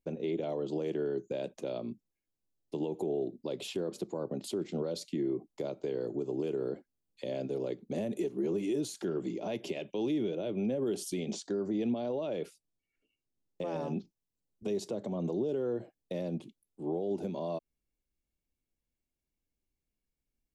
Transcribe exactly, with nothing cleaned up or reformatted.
then eight hours later that um, the local like sheriff's department search and rescue got there with a litter, and they're like, man, it really is scurvy. I can't believe it. I've never seen scurvy in my life. Wow. And they stuck him on the litter and rolled him off